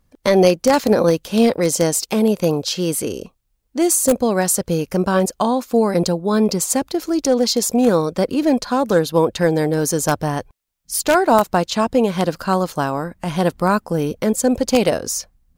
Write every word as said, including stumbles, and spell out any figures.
And they definitely can't resist anything cheesy. This simple recipe combines all four into one deceptively delicious meal that even toddlers won't turn their noses up at. Start off by chopping a head of cauliflower, a head of broccoli, and some potatoes.